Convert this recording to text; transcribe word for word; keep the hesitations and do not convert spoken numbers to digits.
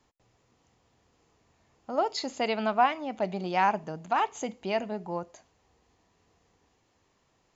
лучшие соревнования по бильярду двадцать первый год